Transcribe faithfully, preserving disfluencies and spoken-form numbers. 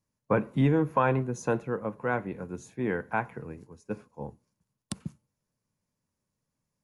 But even finding the center of gravity of the sphere accurately was difficult.